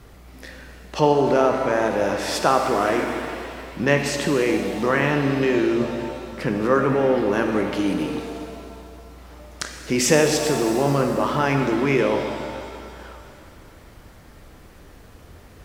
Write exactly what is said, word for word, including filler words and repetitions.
Pulled up at a stoplight next to a brand new convertible Lamborghini. He says to the woman behind the wheel,